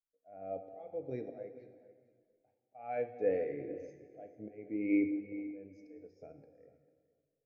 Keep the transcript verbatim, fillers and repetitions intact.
Uh, probably like five days, like maybe like a Wednesday to Sunday.